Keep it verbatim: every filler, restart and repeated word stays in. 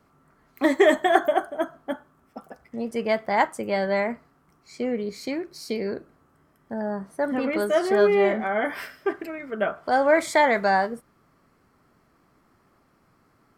Need to get that together. Shooty, shoot, shoot. Uh, some Have people's we said children. We are? I don't even know. Well, we're shutterbugs.